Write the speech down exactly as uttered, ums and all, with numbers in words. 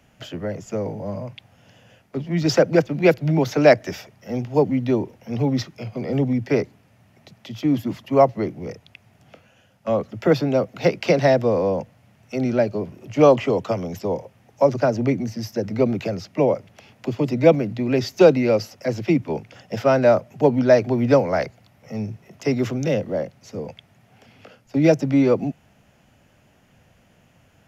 Right, so, uh, but we just have, we have to we have to be more selective in what we do and who we and who we pick to, to choose to, to operate with. Uh, the person that can't have a, uh, any like a drug shortcomings or other kinds of weaknesses that the government can exploit. Because what the government do, they study us as a people and find out what we like, what we don't like, and take it from there, right? So, so you have to be a